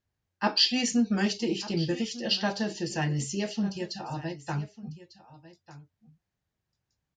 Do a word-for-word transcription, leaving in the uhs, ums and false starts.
Abschließend möchte ich dem Berichterstatter für seine sehr fundierte Arbeit danken.